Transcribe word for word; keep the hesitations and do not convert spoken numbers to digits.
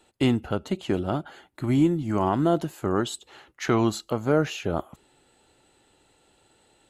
In particular, Queen Yuana the First chose Aversa.